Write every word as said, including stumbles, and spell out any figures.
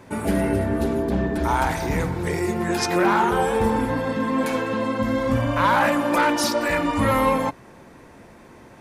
I hear babies cry, I watch them grow.